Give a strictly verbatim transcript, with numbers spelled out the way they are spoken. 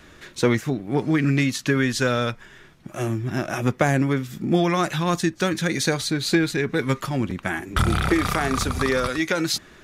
So we thought what we need to do is uh, um, have a band with more light-hearted, don't take yourself so seriously, a bit of a comedy band. Big fans of the... Uh, you're going to...